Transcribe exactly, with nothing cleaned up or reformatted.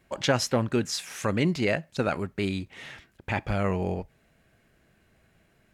not just on goods from India, so that would be pepper or